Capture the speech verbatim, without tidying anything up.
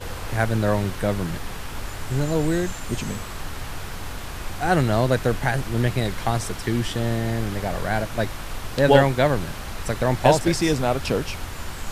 having their own government. Isn't that a little weird? What you mean? I don't know. Like they're pass they're making a constitution and they got a ratify. Like they have well, their own government. It's like their own politics. S B C is not a church.